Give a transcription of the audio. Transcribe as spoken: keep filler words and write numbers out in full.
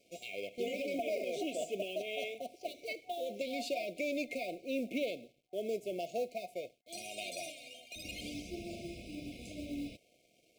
矮的。你是什么呢？小佩波。我等一下给你看影片，我们怎么喝咖啡。来来来。